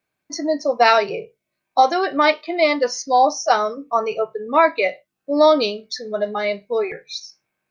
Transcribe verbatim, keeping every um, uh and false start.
Sentimental value, although it might command a small sum on the open market, belonging to one of my employers.